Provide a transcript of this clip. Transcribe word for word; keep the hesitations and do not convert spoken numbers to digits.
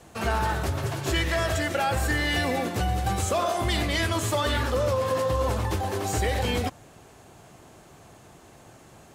Gigante Brasil, sou um menino sonhador, seguindo